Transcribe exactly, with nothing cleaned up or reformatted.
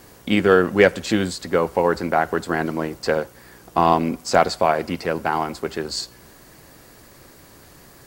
either we have to choose to go forwards and backwards randomly to um, satisfy a detailed balance, which is